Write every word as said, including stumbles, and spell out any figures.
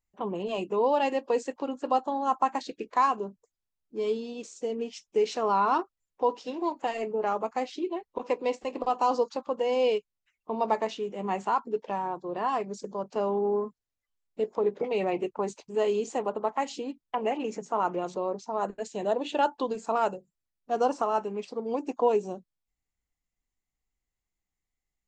também, aí doura, aí depois você, por último, você bota um abacaxi picado, e aí você me deixa lá, um pouquinho até dourar o abacaxi, né? Porque primeiro você tem que botar os outros para poder, como o abacaxi é mais rápido para dourar, aí você bota o repolho primeiro, aí depois que fizer isso, aí bota o abacaxi, é uma delícia, salada, eu adoro salada assim, eu adoro misturar tudo em salada, eu adoro salada, eu misturo muita coisa.